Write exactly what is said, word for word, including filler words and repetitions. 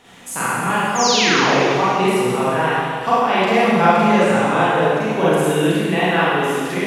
สามารถเข้าไปอยู่ในฮอตลิสต์ของเขาได้เข้าไปแค่บังคับที่จะสามารถเดินที่ควรซื้อที่แนะนำหรือ